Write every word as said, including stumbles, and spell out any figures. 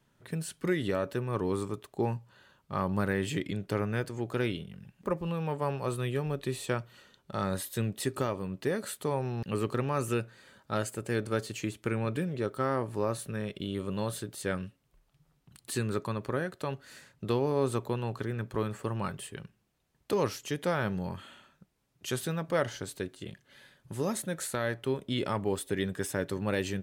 Він сприятиме розвитку мережі інтернет в Україні. Пропонуємо вам ознайомитися з цим цікавим текстом, зокрема з статтею двадцять шість прим. один, яка, власне, і вноситься цим законопроектом до Закону України про інформацію. Тож, читаємо. Частина перша статті. Власник сайту і або сторінки сайту в мережі